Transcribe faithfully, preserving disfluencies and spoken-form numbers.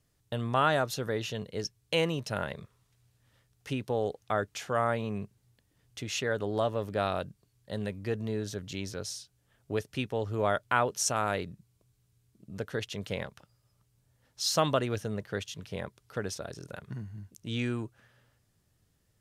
And my observation is anytime people are trying to share the love of God and the good news of Jesus with people who are outside the Christian camp, somebody within the Christian camp criticizes them. Mm-hmm. You